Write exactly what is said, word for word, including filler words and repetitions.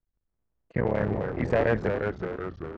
Qué bueno. Isabel,